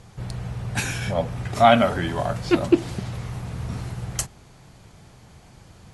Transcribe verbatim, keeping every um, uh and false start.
Well, I know who you are, so.